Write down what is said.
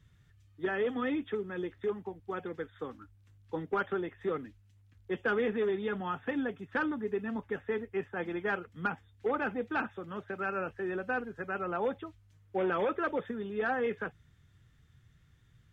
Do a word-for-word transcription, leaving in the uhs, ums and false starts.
Ya hemos hecho una elección con cuatro personas, con cuatro elecciones. Esta vez deberíamos hacerla. Quizás lo que tenemos que hacer es agregar más horas de plazo, no cerrar a las seis de la tarde, cerrar a las ocho, o la otra posibilidad es hacer